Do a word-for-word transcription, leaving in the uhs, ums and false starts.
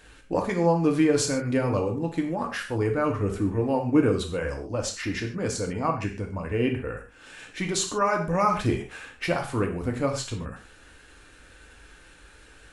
walking along the Via San Gallo and looking watchfully about her through her long widow's veil, lest she should miss any object that might aid her. She descried Bratti chaffering with a customer.